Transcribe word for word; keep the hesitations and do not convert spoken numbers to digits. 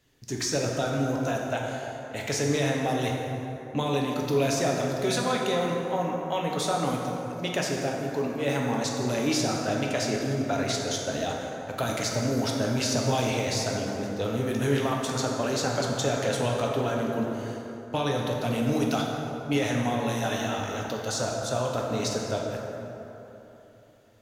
tyksellä tai muuta, että ehkä se miehen malli, malli niin kuin tulee sieltä, mutta kyllä se oikein on, on, on niin kuin sanoin, että mikä siitä niin miehen mallista tulee isältä ja mikä siitä ympäristöstä ja, ja kaikesta muusta ja missä vaiheessa, niin kuin, että on hyvin, hyvin lapsena, sä oot paljon isän kanssa, mutta sen jälkeen sulla alkaa tulee niin kuin paljon tota, niin muita miehen malleja ja, ja tota, sä, sä otat niistä, että